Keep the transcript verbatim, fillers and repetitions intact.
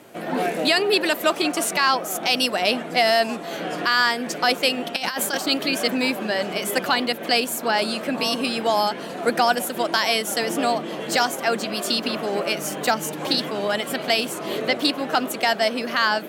Young people are flocking to Scouts anyway, um, and I think it has such an inclusive movement. It's the kind of place where you can be who you are regardless of what that is. So it's not just L G B T people, it's just people, and it's a place that people come together who have